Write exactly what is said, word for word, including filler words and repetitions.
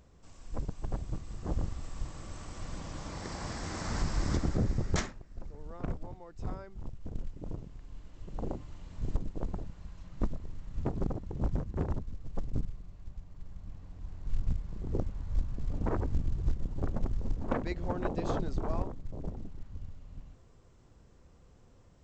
Go around it one more time. Bighorn edition as well.